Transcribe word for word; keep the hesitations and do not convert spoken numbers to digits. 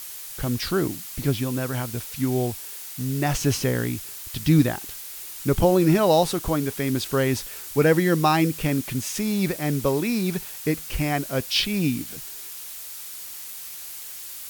come true because you'll never have the fuel necessary to do that. Napoleon Hill also coined the famous phrase, whatever your mind can conceive and believe, it can achieve.